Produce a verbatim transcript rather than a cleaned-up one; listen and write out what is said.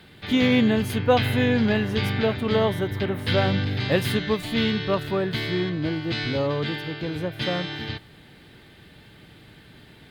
Elles se parfument, elles explorent tous leurs attraits de femmes. Elles se peaufinent, parfois elles fument, elles déplorent des traits qu'elles affament.